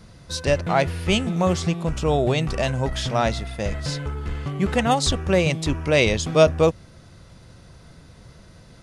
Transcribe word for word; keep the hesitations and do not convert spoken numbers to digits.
that I think mostly control wind and hook slice effects. You can also play in two players, but both